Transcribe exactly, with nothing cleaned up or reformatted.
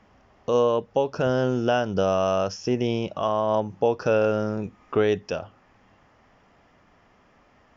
A broken land sitting on broken ground.